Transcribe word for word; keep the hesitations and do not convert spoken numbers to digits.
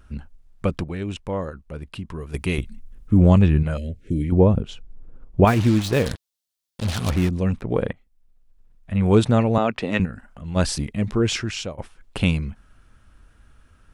but the way was barred by the keeper of the gate, who wanted to know who he was, why he was there, and how he had learnt the way. And he was not allowed to enter unless the Empress herself came